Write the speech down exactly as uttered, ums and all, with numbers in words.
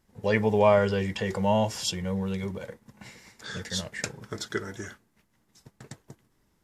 label the wires as you take them off so you know where they go back, if you're not sure. That's a good idea.